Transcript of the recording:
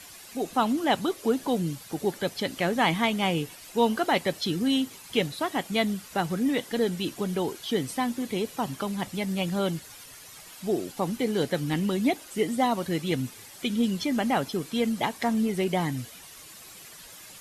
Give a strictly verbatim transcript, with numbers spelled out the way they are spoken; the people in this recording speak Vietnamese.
Vụ phóng là bước cuối cùng của cuộc tập trận kéo dài hai ngày, gồm các bài tập chỉ huy, kiểm soát hạt nhân và huấn luyện các đơn vị quân đội chuyển sang tư thế phản công hạt nhân nhanh hơn. Vụ phóng tên lửa tầm ngắn mới nhất diễn ra vào thời điểm tình hình trên bán đảo Triều Tiên đã căng như dây đàn.